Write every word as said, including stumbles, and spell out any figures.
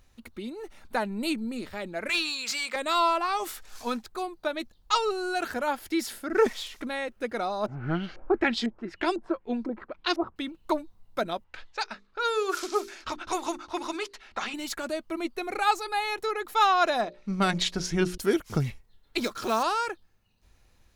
Ich bin dann nimm ich einen riesigen Anlauf und kumpe mit aller Kraft ins frisch gemähte Gras. Mhm. Und dann schütte ich das ganze Unglück einfach beim Kumpen ab. So. Uh, komm, komm, komm, komm, komm mit. Da hinten ist gerade jemand mit dem Rasenmäher durchgefahren. Meinst du, das hilft wirklich? Ja, klar.